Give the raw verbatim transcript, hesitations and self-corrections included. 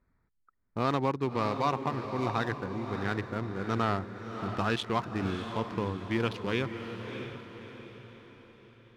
انا برضو ب- بعرف اعمل كل حاجة تقريبا يعني فاهم، لان انا كنت عايش لوحدي لفترة كبيرة شوية.